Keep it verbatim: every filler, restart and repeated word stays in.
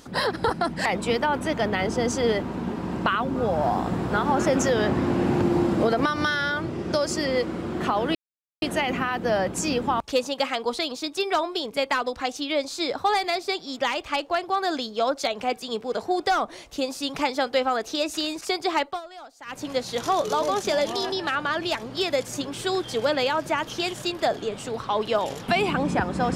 感觉到这个男生是把我，然后甚至我的妈妈都是考虑。 在他的计划，天性跟韩国摄影师金荣敏在大陆拍戏认识，后来男生以来台观光的理由展开进一步的互动。天心看上对方的贴心，甚至还爆料杀青的时候，老公写了密密麻麻两页的情书，只为了要加天心的脸书好友，非常享受。